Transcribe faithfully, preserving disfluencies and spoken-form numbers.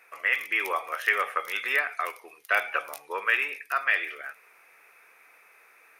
Actualment viu amb la seva família al comtat de Montgomery, a Maryland.